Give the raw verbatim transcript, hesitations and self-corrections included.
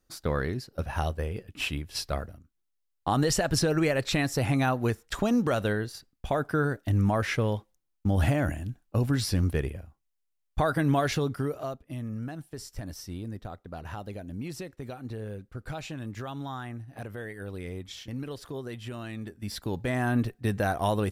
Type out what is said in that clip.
stories of how they achieved stardom. On this episode, we had a chance to hang out with twin brothers, Parker and Marshall Mulherin, over Zoom video. Parker and Marshall grew up in Memphis, Tennessee, and they talked about how they got into music. They got into percussion and drumline at a very early age. In middle school, they joined the school band, did that all the way